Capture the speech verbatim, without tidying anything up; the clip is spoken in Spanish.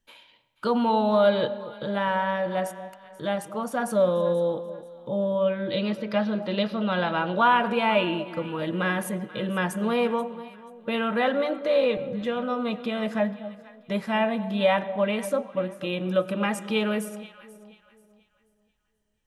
como l- la- las, las cosas o, o en este caso el teléfono a la vanguardia y como el más, el más nuevo, pero realmente yo no me quiero dejar, dejar guiar por eso porque lo que más quiero es